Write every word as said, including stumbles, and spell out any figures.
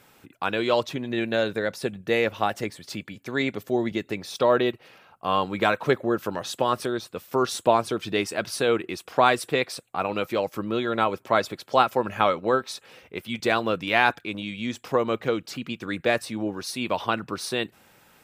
I know y'all tuned into another episode today of Hot Takes with T P three. Before we get things started, um, we got a quick word from our sponsors. The first sponsor of today's episode is Prize Picks. I don't know if y'all are familiar or not with Prize Picks platform and how it works. If you download the app and you use promo code T P three bets, you will receive one hundred percent